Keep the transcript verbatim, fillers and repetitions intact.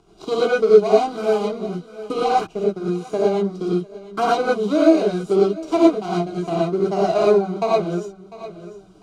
Killed one man, theatrically serenity, and luxuriously terrified herself with her own horrors.